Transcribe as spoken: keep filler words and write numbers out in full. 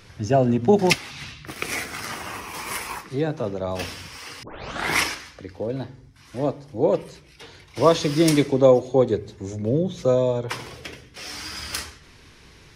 Взял липуху и отодрал. Прикольно. Вот, вот. Ваши деньги куда уходят? В мусор.